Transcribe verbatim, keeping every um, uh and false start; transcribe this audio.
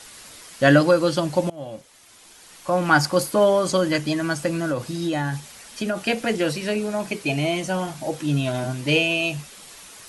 Ya los juegos son como, como más costosos, ya tienen más tecnología. Sino que pues yo sí soy uno que tiene esa opinión de,